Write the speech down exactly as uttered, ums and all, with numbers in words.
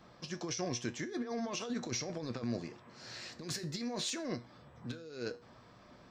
du cochon, je te tue, eh bien on mangera du cochon pour ne pas mourir. Donc cette dimension de